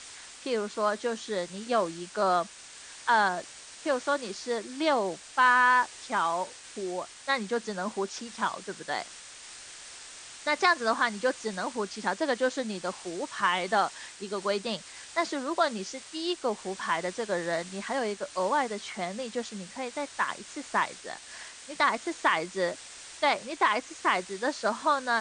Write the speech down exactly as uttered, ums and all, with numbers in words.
譬如说，就是你有一个，呃，譬如说你是六八条湖，那你就只能湖七条，对不对？那这样子的话，你就只能湖七条，这个就是你的湖牌的一个规定。但是如果你是第一个湖牌的这个人，你还有一个额外的权利，就是你可以再打一次骰子。你打一次骰子，对，你打一次骰子的时候呢，